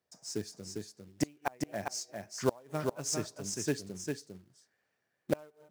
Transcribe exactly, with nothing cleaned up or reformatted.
system, system, D A S S, driver assistance systems. systems. Now,